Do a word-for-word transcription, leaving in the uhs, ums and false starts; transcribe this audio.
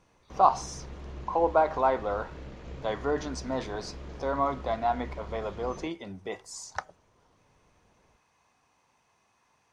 Thus, Kullback-Leibler divergence measures thermodynamic availability in bits.